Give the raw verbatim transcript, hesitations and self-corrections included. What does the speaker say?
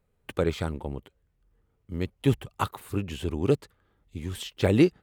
تہٕ پریشان گوٚمُت۔ مےٚ تیُتھ اکھ فرٛج ضروٗرت یُس چلہِ۔